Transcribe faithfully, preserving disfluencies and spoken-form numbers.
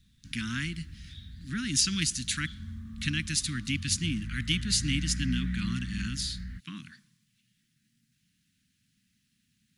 guide, really in some ways to trek, connect us to our deepest need. Our deepest need is to know God as